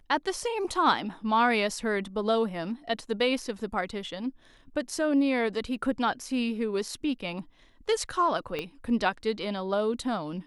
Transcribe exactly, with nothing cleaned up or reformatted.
At the same time, Marius heard below him, at the base of the partition, but so near that he could not see who was speaking, this colloquy, conducted in a low tone,